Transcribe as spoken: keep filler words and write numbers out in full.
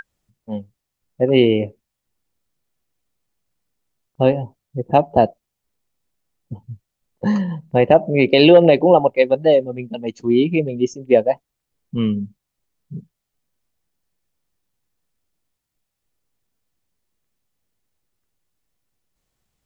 Ừ. Thế thì hơi hơi thấp thật, hơi thấp vì cái lương này cũng là một cái vấn đề mà mình cần phải chú ý khi mình đi xin việc đấy. Ừ.